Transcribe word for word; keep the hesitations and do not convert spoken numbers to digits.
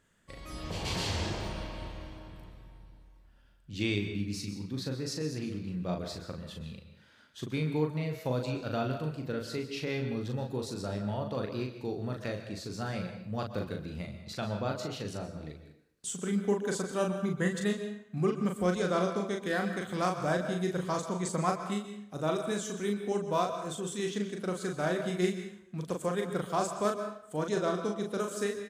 ये BBC Urdu service है। ज़हीरुद्दीन बाबर से खबरें सुनिए। सुप्रीम कोर्ट ने फौजी अदालतों की तरफ से छः मुलजमों को सजाए मौत और एक को उम्र कैद की सजाएं मुअत्तल कर दी हैं। इस्लामाबाद से शहजाद मलिक। सुप्रीम कोर्ट के सत्रह रुकनी बेंच ने मुल्क में फौजी अदालतों के क़याम के खिलाफ दायर की गई दरखास्तों की समाअत की। अदालत ने सुप्रीम कोर्ट बार एसोसिएशन की तरफ से दायर की गई मुतफर्रिक दरखास्त पर फौजी अदालतों की तरफ से